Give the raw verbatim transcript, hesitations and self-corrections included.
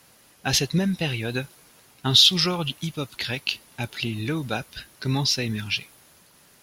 À cette même période, un sous-genre du hip-hop grec, appelé l'eubap, commence à émerger.